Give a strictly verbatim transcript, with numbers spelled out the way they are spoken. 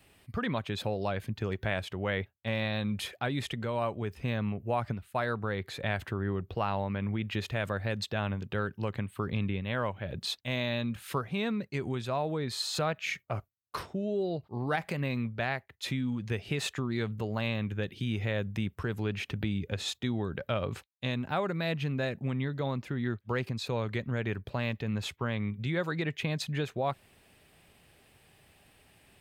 pretty much his whole life until he passed away. And I used to go out with him walking the fire breaks after we would plow them, and we'd just have our heads down in the dirt looking for Indian arrowheads. And for him, it was always such a cool reckoning back to the history of the land that he had the privilege to be a steward of. And I would imagine that when you're going through your breaking soil, getting ready to plant in the spring, do you ever get a chance to just walk